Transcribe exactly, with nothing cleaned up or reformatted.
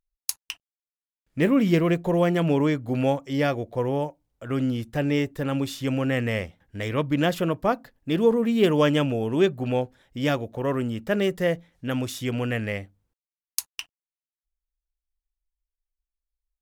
Nĩ rũriĩ rũrĩkũ rwa nyamũ rwĩ ngumo ya gũkorwo rũnyitanĩte na mũciĩ mũnene? Nairobi National Park nĩruo rũriĩ rwa nyamũ rwĩ ngumo ya gũkorwo rũnyitanĩte na mũciĩ mũnene.